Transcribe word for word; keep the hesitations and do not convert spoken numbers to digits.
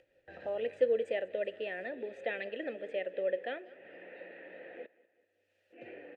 Horlicks കൂടി ചേർത്ത് കൊടുക്കുകയാണ്. ബൂസ്റ്റ് ആണെങ്കിൽ നമുക്ക് ചേർത്ത് കൊടുക്കാം.